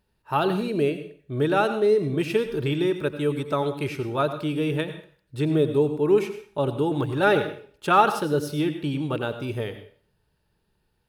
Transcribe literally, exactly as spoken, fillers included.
हाल ही में, मिलान में मिश्रित रिले प्रतियोगिताओं की शुरुआत की गई है, जिनमें दो पुरुष और दो महिलाएँ चार सदस्यीय टीम बनाती हैं।